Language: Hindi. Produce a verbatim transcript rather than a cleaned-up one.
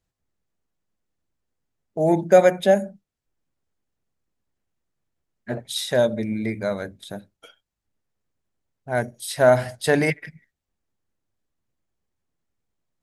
ऊंट का बच्चा। अच्छा, बिल्ली का बच्चा। अच्छा, चलिए।